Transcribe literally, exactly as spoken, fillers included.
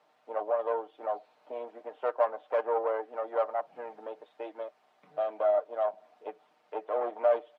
you know, one of those, you know, games you can circle on the schedule where, you know, you have an opportunity to make a statement. And, uh, you know, it's it's always nice